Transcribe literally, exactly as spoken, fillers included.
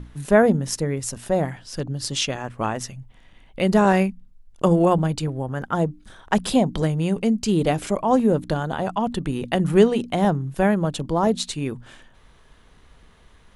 "Very mysterious affair," said Missus Shadd, rising. "And I— oh, well, my dear woman, I I can't blame you. Indeed, after all you have done, I ought to be, and really am, very much obliged to you.